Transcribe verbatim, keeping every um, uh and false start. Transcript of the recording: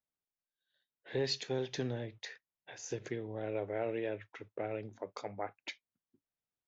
Rest well tonight, as if you were weary and preparing for combat.